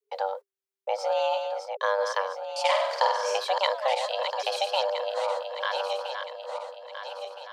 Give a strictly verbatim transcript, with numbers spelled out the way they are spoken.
けど、別にあのさ、知らなくたって接種券は来るし、接種券には来るよ。